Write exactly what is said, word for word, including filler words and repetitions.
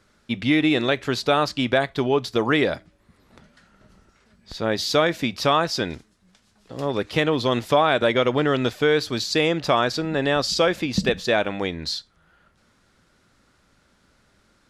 Beauty and Lectra Starsky back towards the rear. So Sophie Tyson. Oh, the kennel's on fire. They got a winner in the first was Sam Tyson, and now Sophie steps out and wins.